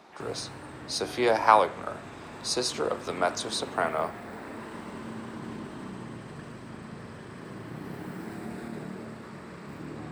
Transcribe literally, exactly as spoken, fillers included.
actress Sophia Halligner, sister of the mezzo-soprano